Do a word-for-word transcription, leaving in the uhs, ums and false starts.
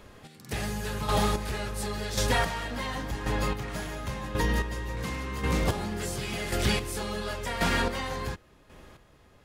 Wolken zu den Sternen und das Licht geht zur Laterne.